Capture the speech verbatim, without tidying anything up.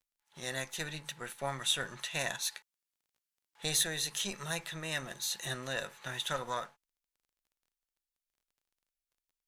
an activity to perform a certain task. Okay, so he's to keep my commandments and live. Now he's talking about